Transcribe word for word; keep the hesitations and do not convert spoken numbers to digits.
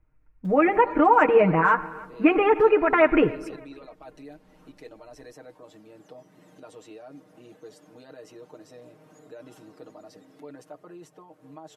ஒழுங்கா த்ரோ அடியேண்டா. எங்கேயே தூக்கி போட்டா எப்படி? Y que nos van a hacer ese reconocimiento la sociedad y pues muy agradecido con ese gran distinción que nos van a hacer. Bueno, está previsto más